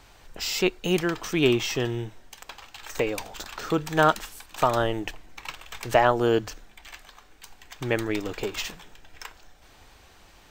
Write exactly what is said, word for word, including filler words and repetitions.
shader creation failed. Could not find valid memory location.